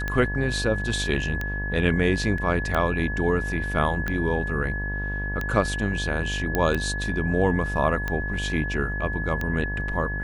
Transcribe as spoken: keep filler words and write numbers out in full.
quickness of decision, and amazing vitality Dorothy found bewildering, accustomed as she was to the more methodical procedure of a government department.